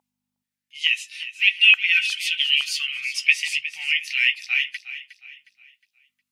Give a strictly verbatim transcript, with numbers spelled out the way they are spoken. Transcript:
Yes, right now we have to figure out some specific points like I P.